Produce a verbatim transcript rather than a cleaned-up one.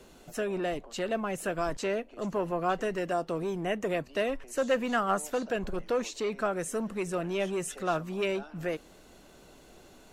țările cele mai sărace, împovărate de datorii nedrepte, să devină astfel pentru toți cei care sunt prizonierii sclaviei vechi.